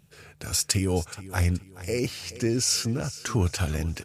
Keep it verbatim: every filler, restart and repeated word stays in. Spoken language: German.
dass Theo ein echtes Naturtalent